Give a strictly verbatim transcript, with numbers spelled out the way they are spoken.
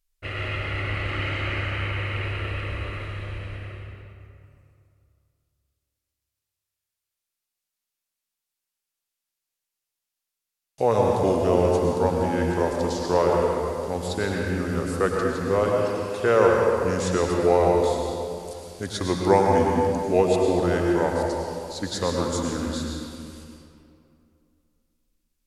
Hi, I'm Paul Gallen from Brumby Aircraft Australia. I'm standing here in our factory today, Cowra, New South Wales, next to the Brumby Light Sport Aircraft six hundred series.